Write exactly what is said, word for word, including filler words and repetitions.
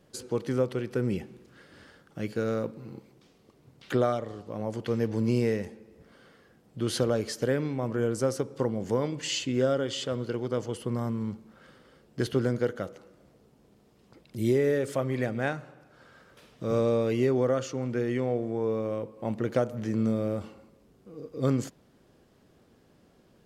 Sportiv datorită mie. Adică, clar, am avut o nebunie dusă la extrem, am realizat să promovăm și iarăși anul trecut a fost un an destul de încărcat. E familia mea, e orașul unde eu am plecat din în